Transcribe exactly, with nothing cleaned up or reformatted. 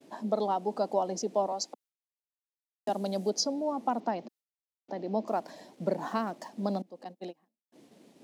berlabuh ke koalisi poros. Menyebut semua partai Demokrat berhak menentukan pilihan.